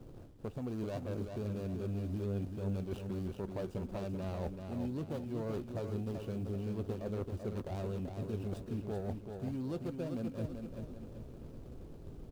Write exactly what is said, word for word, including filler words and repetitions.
For somebody that has been in the New Zealand film industry for quite some time now, when you look at your cousin nations, when you look at other Pacific Island indigenous people, do you look at them and, and, and